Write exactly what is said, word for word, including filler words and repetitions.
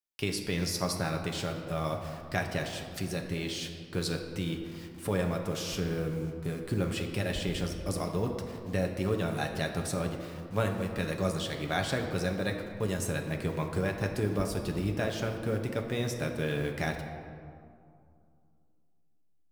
készpénz használat és a, a kártyás fizetés közötti folyamatos különbségkeresés az, az adott, de ti hogyan látjátok? Szóval, hogy van egy például gazdasági válságok, az emberek hogyan szeretnek jobban követhetőbb az, hogyha digitálisan költik a pénzt, tehát kárt